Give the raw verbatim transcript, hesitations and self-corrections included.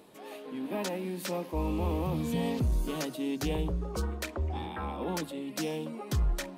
You gotta use your common sense. Yeah, J D. Ah, oh, J D.